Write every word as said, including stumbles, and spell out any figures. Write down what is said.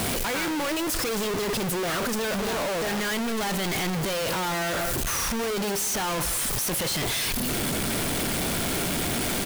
Are your mornings crazy with your kids now? Because they're a little older. They're nine and eleven, and they are pretty self-sufficient.